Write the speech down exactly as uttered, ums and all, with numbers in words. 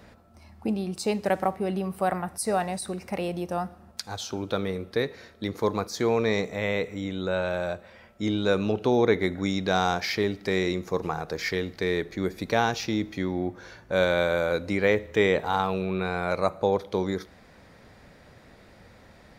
Quindi il centro è proprio l'informazione sul credito? Assolutamente, l'informazione è il, il motore che guida scelte informate, scelte più efficaci, più eh, dirette a un rapporto virtuale.